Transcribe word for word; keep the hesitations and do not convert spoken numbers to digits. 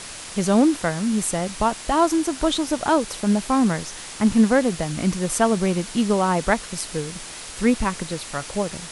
His own firm, he said, bought thousands of bushels of oats from the farmers and converted them into the celebrated Eagle Eye breakfast food, three packages for a quarter.